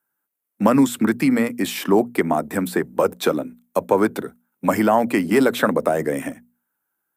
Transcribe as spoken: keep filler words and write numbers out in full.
मनुस्मृति में इस श्लोक के माध्यम से बदचलन, अपवित्र महिलाओं के ये लक्षण बताए गए हैं।